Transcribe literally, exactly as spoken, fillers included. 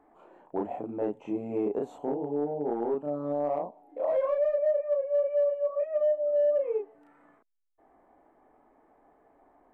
والحمى تجي سخونة.